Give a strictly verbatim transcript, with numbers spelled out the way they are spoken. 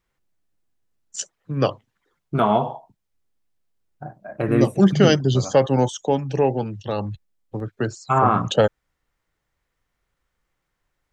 No, Eh, Ed eri no, sempre ultimamente c'è piccola. stato uno scontro con Trump, per questo, Ah, cioè,